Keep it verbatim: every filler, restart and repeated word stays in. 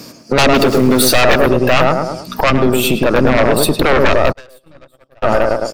L'abito che indossava Verità, quando è uscita alle nove, si trova adesso nella sua camera.